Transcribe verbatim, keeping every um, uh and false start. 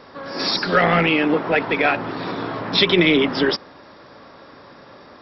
scrawny and look like they got chicken AIDS or something.